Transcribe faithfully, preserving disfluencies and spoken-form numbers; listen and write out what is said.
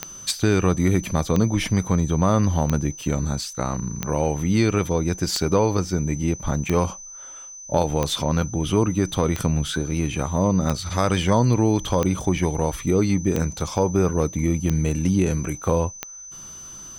رادیو حکمتانه گوش میکنید و من حامد کیان هستم، راوی روایت صدا و زندگی پنجاه آوازخوان بزرگ تاریخ موسیقی جهان از هر ژانر و تاریخ و جغرافیایی به انتخاب رادیوی ملی امریکا